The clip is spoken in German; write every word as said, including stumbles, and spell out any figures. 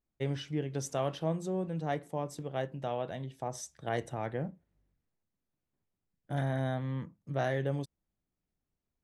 Extrem schwierig. Das dauert schon so. Den Teig vorzubereiten dauert eigentlich fast drei Tage. Ähm, weil da muss